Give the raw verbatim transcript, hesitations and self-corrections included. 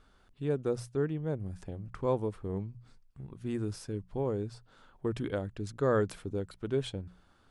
He had thus thirty men with him, twelve of whom, viz. the sepoys, were to act as guards for the expedition.